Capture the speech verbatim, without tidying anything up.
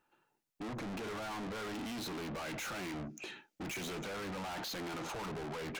You can get around very easily by train, which is a very relaxing and affordable way